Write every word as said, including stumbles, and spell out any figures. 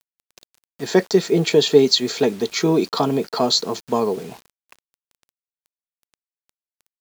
Effective interest rates reflect the true economic cost of borrowing.